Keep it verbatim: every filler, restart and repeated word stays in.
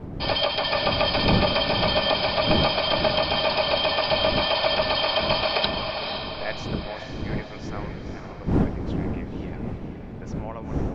That's the most beautiful sound all the fighting will give you. The smaller one